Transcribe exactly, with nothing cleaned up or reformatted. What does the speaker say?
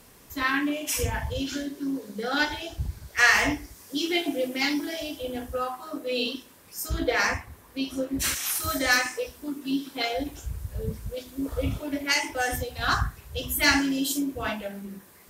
understand it, they are able to learn it and even remember it in a proper way, so that we could, so that it could be helped, it, it could help us in our examination point of view.